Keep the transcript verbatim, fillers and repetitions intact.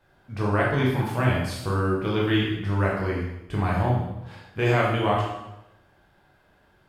directly from France for delivery directly to my home. They have new options.